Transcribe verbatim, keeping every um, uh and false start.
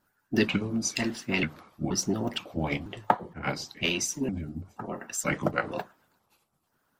The term self-help was not coined as a synonym for psychobabble.